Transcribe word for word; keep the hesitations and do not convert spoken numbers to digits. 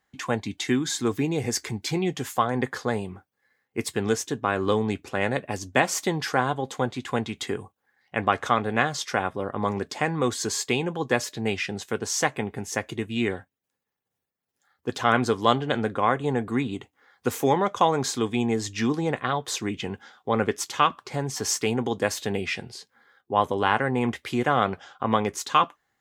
twenty-two, Slovenia has continued to find acclaim. It's been listed by Lonely Planet as Best in Travel twenty twenty-two, and by Condé Nast Traveler among the ten most sustainable destinations for the second consecutive year. The Times of London and The Guardian agreed, the former calling Slovenia's Julian Alps region one of its top ten sustainable destinations, while the latter named Piran among its top.